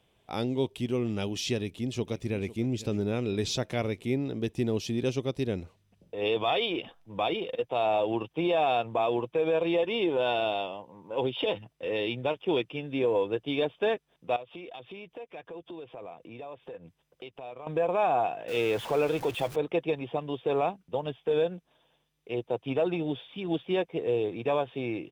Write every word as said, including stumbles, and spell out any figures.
Hango kirol nagusiarekin, sokatirarekin, mistan denean, lesakarrekin, beti nagusi dira sokatiran? E, bai, bai, eta urtean, ba, urte berriari, ba, hoxe, e, indartxu ekin dio beti gaztek, da hasi hitzek akautu bezala, irabazten. Eta erran behar da, e, Euskal Herriko txapelketian izan duzela, Don Esteben, eta tiraldi guzti guztiak e, irabazi